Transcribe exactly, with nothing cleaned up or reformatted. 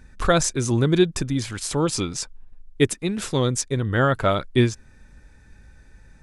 press is limited to these resources, its influence in America is